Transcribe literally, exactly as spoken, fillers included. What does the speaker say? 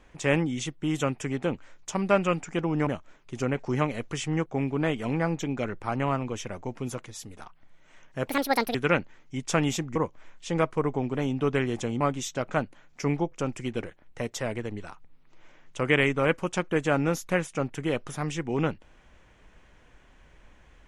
젠 이십 비 전투기 등 첨단 전투기를 운용하며 기존의 구형 에프 십육 공군의 역량 증가를 반영하는 것이라고 분석했습니다. 에프 삼십오 전투기들은 이천이십육 년으로 싱가포르 공군에 인도될 예정이 임하기 시작한 중국 전투기들을 대체하게 됩니다. 적의 레이더에 포착되지 않는 스텔스 전투기 에프 삼십오는